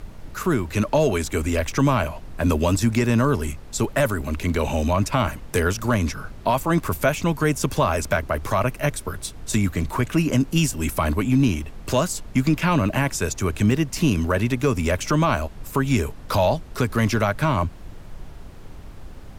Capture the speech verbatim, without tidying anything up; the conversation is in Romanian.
Crew can always go the extra mile, and the ones who get in early so everyone can go home on time. There's Grainger, offering professional-grade supplies backed by product experts so you can quickly and easily find what you need. Plus, you can count on access to a committed team ready to go the extra mile for you. Call, click Grainger dot com.